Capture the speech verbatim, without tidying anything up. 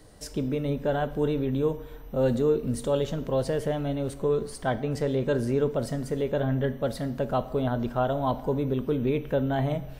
Skip भी नहीं करा पूरी वीडियो। जो इंस्टॉलेशन प्रोसेस है मैंने उसको स्टार्टिंग से लेकर ज़ीरो परसेंट से लेकर हंड्रेड परसेंट तक आपको यहाँ दिखा रहा हूँ। आपको भी बिल्कुल वेट करना है